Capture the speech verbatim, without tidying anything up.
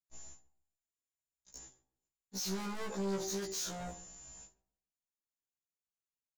Звонок мертвецу.